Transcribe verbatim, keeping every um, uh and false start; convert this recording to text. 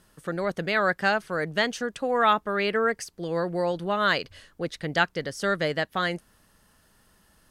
For North America, for adventure tour operator Explore Worldwide, which conducted a survey that finds